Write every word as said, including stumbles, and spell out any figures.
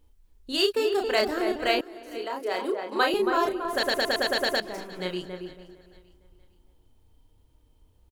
ఏకైక ప్రధాన ప్రయాణ శిలాజాలు మయన్మార్ సందర్శించినవి.